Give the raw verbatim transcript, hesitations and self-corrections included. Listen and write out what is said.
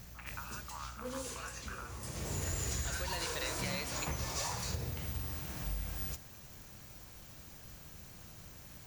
Pues la diferencia es que